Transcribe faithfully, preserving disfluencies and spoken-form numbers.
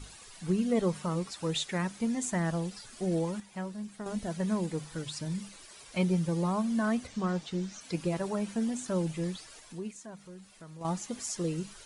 We little folks were strapped in the saddles or held in front of an older person, and in the long night marches to get away from the soldiers, we suffered from loss of sleep,